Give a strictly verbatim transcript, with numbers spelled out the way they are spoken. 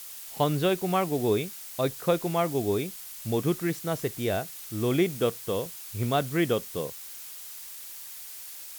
Sanjay Kumar Gogoi, Akshay Kumar Gogoi, Madhutrishna Chetia, Lalit Dutta, Himadri Dutta